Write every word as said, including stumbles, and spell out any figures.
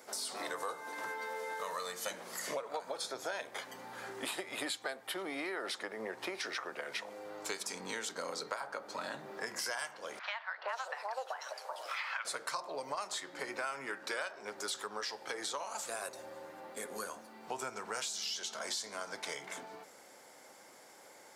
Sweet of her. Don't really think... What, what, what's to think? You spent two years getting your teacher's credential. Fifteen years ago as a backup plan. Exactly. And her backup plan. It's a couple of months. You pay down your debt, and if this commercial pays off... Dad, it will. Well, then the rest is just icing on the cake.